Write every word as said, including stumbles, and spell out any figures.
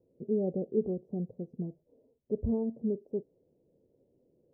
eher der Egozentrismus, gepaart mit so